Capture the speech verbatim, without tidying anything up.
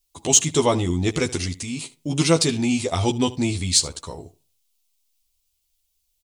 k poskytovaniu nepretržitých, udržateľných a hodnotných výsledkov.